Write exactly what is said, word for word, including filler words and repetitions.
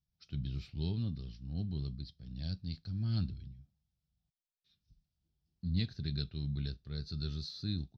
что, безусловно, должно было быть понятно их командованию. Некоторые готовы были отправиться даже в ссылку,